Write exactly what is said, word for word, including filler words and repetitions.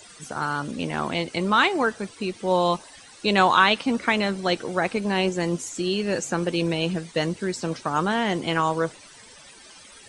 Um, you know, in, in my work with people, you know, I can kind of like recognize and see that somebody may have been through some trauma, and, and I'll re-